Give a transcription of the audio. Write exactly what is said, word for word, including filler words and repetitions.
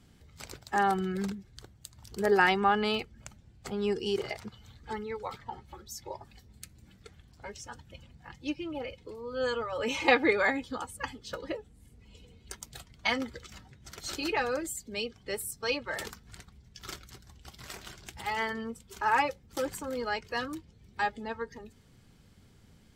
um, the lime on it, and you eat it on your walk home from school or something like that. You can get it literally everywhere in Los Angeles. And Cheetos made this flavor, and I personally like them. I've never con